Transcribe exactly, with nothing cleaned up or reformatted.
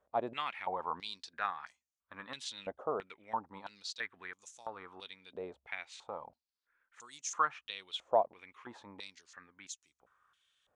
I did not, however, mean to die, and an incident occurred that warned me unmistakably of the folly of letting the days pass so, for each fresh day was fraught with increasing danger from the Beast People.